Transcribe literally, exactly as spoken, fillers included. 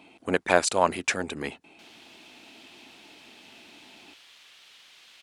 When it passed on, he turned to me.